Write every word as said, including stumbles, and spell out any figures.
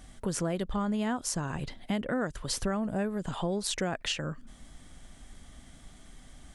was laid upon the outside, and earth was thrown over the whole structure.